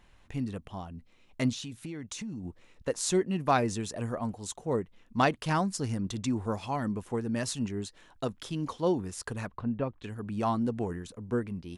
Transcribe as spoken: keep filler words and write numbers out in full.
depended upon, and she feared, too, that certain advisers at her uncle's court might counsel him to do her harm before the messengers of King Clovis could have conducted her beyond the borders of Burgundy.